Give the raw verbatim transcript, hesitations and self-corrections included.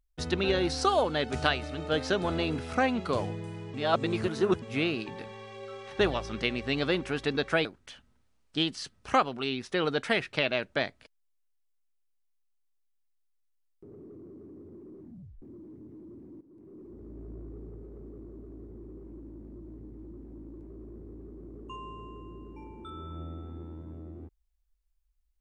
To me, I saw an advertisement by someone named Franco. Yeah, and you could do with Jade. There wasn't anything of interest in the trout. It's probably still in the trash can out back.